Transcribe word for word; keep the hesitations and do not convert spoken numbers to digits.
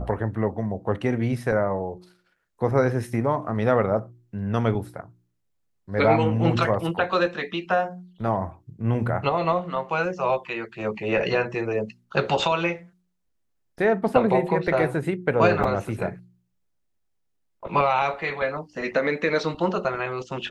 por ejemplo, como cualquier víscera o cosa de ese estilo, a mí la verdad no me gusta. Me Por da ejemplo, un, un, mucho tra- un asco. taco de trepita. No, nunca. No, no, no puedes. Ok, ok, ok, ya, ya entiendo, ya entiendo. El pozole, Sí, el pozole sí, tampoco, o fíjate que sea, ese sí, pero de la bueno, ese sí. maciza. Ah, ok, bueno, sí, también tienes un punto, también a mí me gusta mucho